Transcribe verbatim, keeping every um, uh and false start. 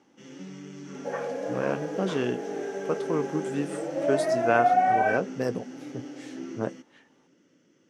Ouais, honnêtement, j'ai pas trop le goût de vivre plus d'hiver à Montréal, mais bon. Ouais.